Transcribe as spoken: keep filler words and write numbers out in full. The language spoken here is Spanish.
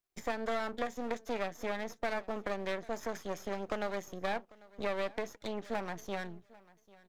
realizando amplias investigaciones para comprender su asociación con obesidad, diabetes e inflamación.